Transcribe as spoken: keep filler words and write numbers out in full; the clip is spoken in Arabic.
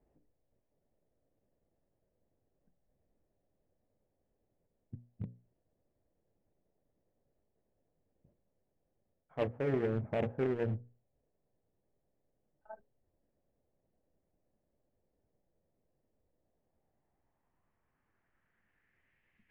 حرفيا حرفيا.